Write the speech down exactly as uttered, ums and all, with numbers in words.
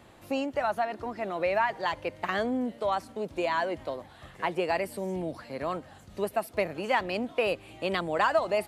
Fin te vas a ver con Genoveva, la que tanto has tuiteado y todo. Okay. Al llegar es un mujerón. Tú estás perdidamente enamorado de